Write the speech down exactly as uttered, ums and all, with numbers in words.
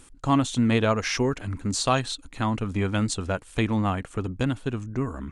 Coniston made out a short and concise account of the events of that fatal night for the benefit of Durham.